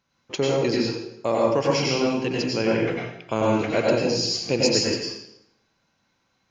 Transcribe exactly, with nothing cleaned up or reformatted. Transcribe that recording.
is a professional tennis player and attends Penn State.